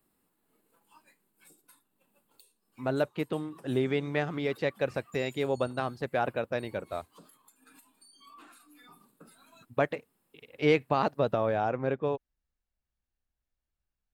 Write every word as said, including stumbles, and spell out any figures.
मतलब कि तुम लिव इन में हम ये चेक कर सकते हैं कि वो बंदा हमसे प्यार करता है नहीं करता। बट एक बात बताओ यार मेरे को।